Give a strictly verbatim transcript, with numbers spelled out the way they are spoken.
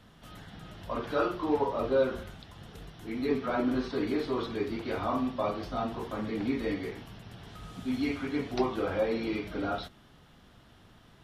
और कल को अगर इंडियन प्राइम मिनिस्टर ये सोच ले जी कि हम पाकिस्तान को फंडिंग नहीं देंगे तो ये क्रिकेट बोर्ड जो है ये कोलैप्स